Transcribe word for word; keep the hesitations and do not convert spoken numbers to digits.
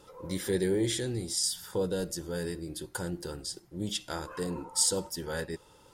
The federation is further divided into cantons, which are then subdivided.